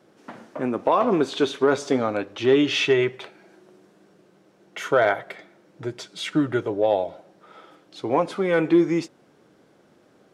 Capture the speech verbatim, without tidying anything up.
And the bottom is just resting on a J-shaped track that's screwed to the wall. So once we undo these